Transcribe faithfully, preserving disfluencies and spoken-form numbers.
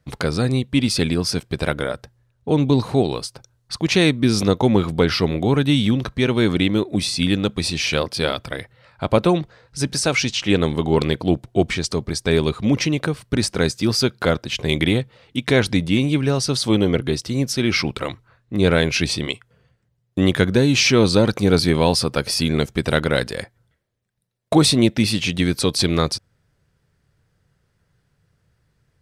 В Казани переселился в Петроград. Он был холост. Скучая без знакомых в большом городе, Юнг первое время усиленно посещал театры. А потом, записавшись членом в игорный клуб Общества престарелых мучеников, пристрастился к карточной игре и каждый день являлся в свой номер гостиницы лишь утром, не раньше семи. Никогда еще азарт не развивался так сильно в Петрограде. К осени тысяча девятьсот семнадцатого